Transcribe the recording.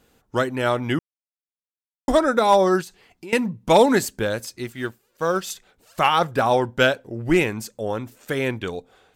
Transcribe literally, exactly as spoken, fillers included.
Right now, new two hundred dollars in bonus bets if your first five dollar bet wins on FanDuel.